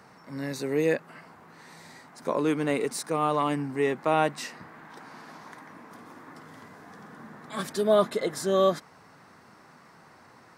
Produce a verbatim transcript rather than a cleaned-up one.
And there's the rear. It's got illuminated Skyline rear badge. Aftermarket exhaust.